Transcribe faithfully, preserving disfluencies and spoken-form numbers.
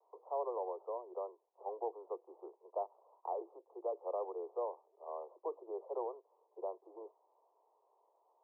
차원을 넘어서 이런 정보 분석 기술, 그러니까 아이씨티가 결합을 해서 어, 스포츠계의 새로운 이런 비즈니스